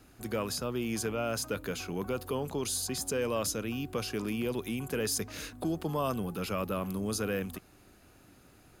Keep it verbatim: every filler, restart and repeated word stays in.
Galis avīze vēsta, ka šogad konkurss izcēlās ar īpaši lielu interesi kopumā no dažādām nozarēm.